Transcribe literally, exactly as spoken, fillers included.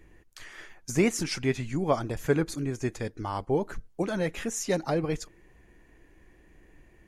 Seetzen studierte Jura an der Philipps-Universität Marburg und an der Christian-Albrechts-Universität